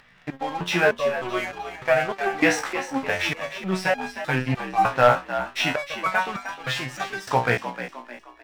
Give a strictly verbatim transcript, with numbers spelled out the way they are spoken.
din poruncile Domnului, care nu trebuie făcute și nu se limită și păcatul și descoperi.